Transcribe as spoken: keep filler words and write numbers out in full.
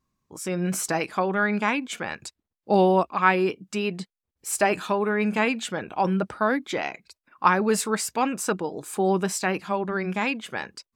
in stakeholder engagement, or I did stakeholder engagement on the project. I was responsible for the stakeholder engagement.